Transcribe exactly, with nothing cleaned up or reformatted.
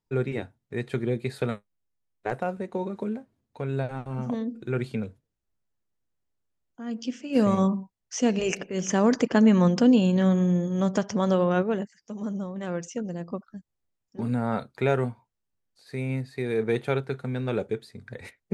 calorías. De hecho, creo que son las latas de Coca-Cola con la, Ujú. la original. Ay, qué feo. Sí. O sea que el, el sabor te cambia un montón y no, no estás tomando Coca-Cola, estás tomando una versión de la Coca, ¿no? Una, claro. Sí, sí, de, de hecho ahora estoy cambiando a la Pepsi.